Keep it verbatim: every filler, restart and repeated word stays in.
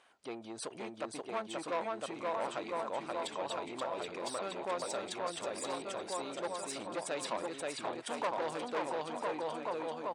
仍然屬於特別關注個關注個係如果係採取以外嘅相關制裁措施，目前嘅制裁嘅制裁，中國過去對過去對過去對過去。